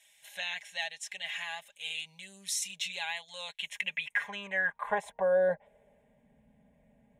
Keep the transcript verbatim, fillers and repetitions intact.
The fact that it's going to have a new C G I look, it's going to be cleaner, crisper.